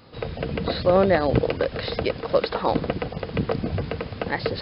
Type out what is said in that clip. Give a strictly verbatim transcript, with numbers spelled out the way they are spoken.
Slowing down a little bit because she's getting close to home. That's just